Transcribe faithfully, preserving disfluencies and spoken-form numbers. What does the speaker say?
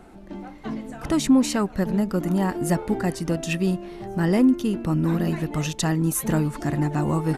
Ktoś musiał pewnego dnia zapukać do drzwi maleńkiej, ponurej wypożyczalni strojów karnawałowych